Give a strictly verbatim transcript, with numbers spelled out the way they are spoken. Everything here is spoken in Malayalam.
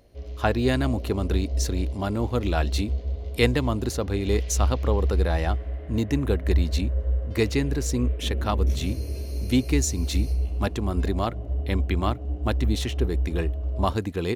ഹരിയാന മുഖ്യമന്ത്രി ശ്രീ മനോഹർ ലാൽജി, എൻ്റെ മന്ത്രിസഭയിലെ സഹപ്രവർത്തകരായ Nitin Gadkariji, Gajendra Singh Shekhawat G, V K Singh ji, മറ്റ് മന്ത്രിമാർ, എംപിമാർ, മറ്റ് വിശിഷ്ട വ്യക്തികൾ, മഹതികളെ